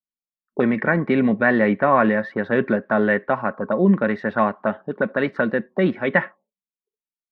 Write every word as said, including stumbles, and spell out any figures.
Kui migrant ilmub välja Itaalias ja sa ütled talle, et tahad teda Ungarisse saata, ütleb ta lihtsalt, et ei, aitäh.